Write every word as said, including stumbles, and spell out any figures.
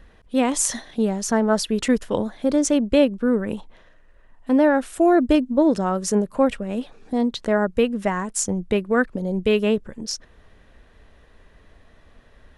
Yes, yes, I must be truthful. It is a big brewery. And there are four big bulldogs in the courtway, and there are big vats and big workmen in big aprons.